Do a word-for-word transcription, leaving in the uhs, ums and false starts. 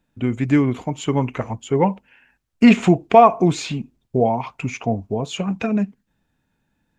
de vidéos de trente secondes, quarante secondes, il ne faut pas aussi croire tout ce qu'on voit sur Internet.